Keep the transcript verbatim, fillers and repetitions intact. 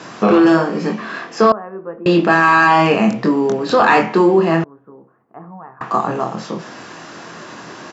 popular, is it? So everybody buy and do. So I do have also at home. I got a lot also.